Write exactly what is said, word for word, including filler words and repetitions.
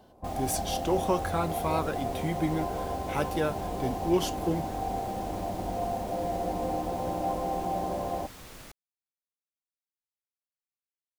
Das Stocherkahnfahren in Tübingen hat ja den Ursprung